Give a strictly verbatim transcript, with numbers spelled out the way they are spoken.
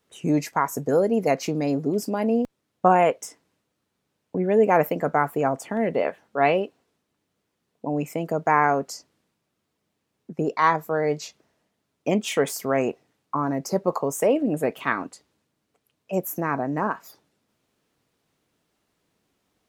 huge possibility that you may lose money, but we really got to think about the alternative, right? When we think about the average interest rate on a typical savings account, it's not enough.